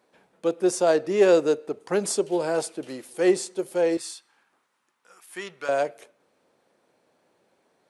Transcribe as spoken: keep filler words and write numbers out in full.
But this idea that the principal has to be face-to-face feedback